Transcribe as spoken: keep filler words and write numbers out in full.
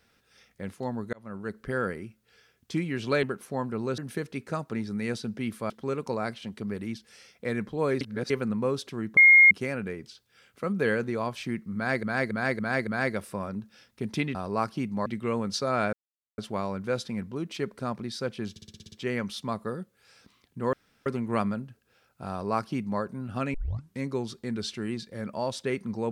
and former Governor Rick Perry. Two years later, it formed a list of one hundred fifty companies in the S and P five political action committees and employees given the most to Republican candidates. From there, the offshoot MAGA, MAGA, MAGA, MAGA, MAGA fund continued uh, Lockheed Martin to grow in size while investing in blue-chip companies such as J M Smucker, Northrop Grumman, uh, Lockheed Martin, Huntington Ingalls Industries, and Allstate and Global